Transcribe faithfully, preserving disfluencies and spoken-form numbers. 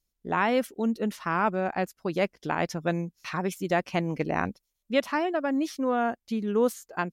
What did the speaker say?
Live und in Farbe als Projektleiterin habe ich sie da kennengelernt. Wir teilen aber nicht nur die Lust an